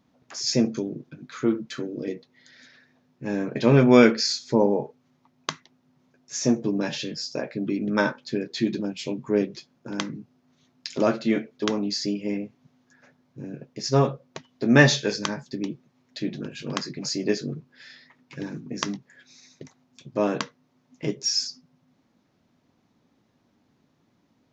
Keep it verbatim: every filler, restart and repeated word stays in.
simple and crude tool. It uh, it only works for simple meshes that can be mapped to a two-dimensional grid, um, like the, the one you see here. Uh, it's not, the mesh doesn't have to be two-dimensional, as you can see this one um, isn't, but it's